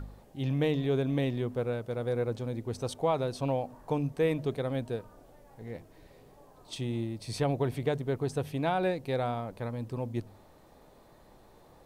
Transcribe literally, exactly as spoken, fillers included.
il meglio del meglio per, per avere ragione di questa squadra. Sono contento chiaramente perché ci, ci siamo qualificati per questa finale, che era chiaramente un obiettivo.